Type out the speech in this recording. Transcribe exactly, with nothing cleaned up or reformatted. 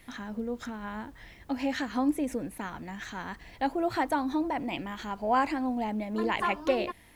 ค่ะคุณลูกค้าโอเคค่ะห้องสี่ศูนย์สามนะคะแล้วคุณลูกค้าจองห้องแบบไหนมาคะเพราะว่าทางโรงแรมเนี่ยมีหลายแพ็กเกจ